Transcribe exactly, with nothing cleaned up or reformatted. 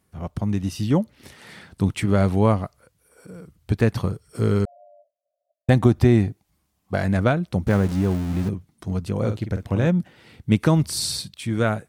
va prendre des décisions. Donc tu vas avoir euh, peut-être euh, d'un côté bah, un aval, ton père va dire, ou les, on va dire ouais, ok, pas de problème. Mais quand tu vas